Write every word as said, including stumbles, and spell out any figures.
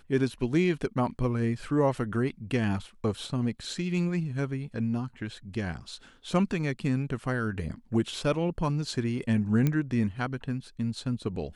It is believed that Mount Pelée threw off a great gasp of some exceedingly heavy and noxious gas, something akin to fire damp, which settled upon the city and rendered the inhabitants insensible.